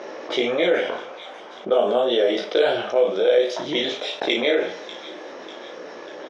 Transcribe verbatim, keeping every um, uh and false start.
tingel. Dana geite hadde et gildt tingel.